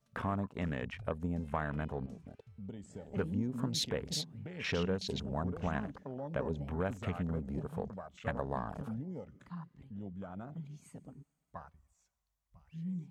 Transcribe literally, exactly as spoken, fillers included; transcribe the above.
iconic image of the environmental movement. The view from space showed us this one planet that was breathtakingly beautiful and alive.